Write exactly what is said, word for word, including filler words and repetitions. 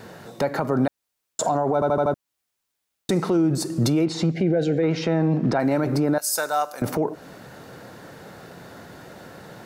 that cover networks on our web. This includes D H C P reservation, dynamic D N S setup, and for